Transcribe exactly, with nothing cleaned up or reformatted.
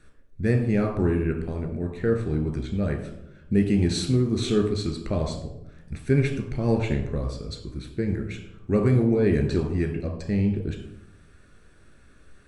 Then he operated upon it more carefully with his knife, making as smooth a surface as possible, and finished the polishing process with his fingers, rubbing away until he had obtained a